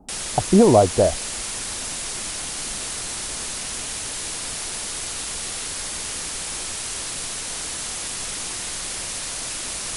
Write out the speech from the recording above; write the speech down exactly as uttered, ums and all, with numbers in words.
I feel like that.